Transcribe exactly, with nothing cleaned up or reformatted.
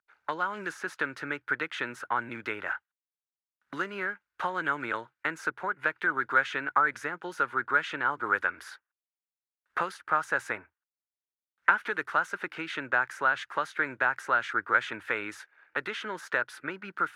allowing the system to make predictions on new data. Linear, polynomial, and support vector regression are examples of regression algorithms. Post-processing. After the classification backslash clustering backslash regression phase, additional steps may be performed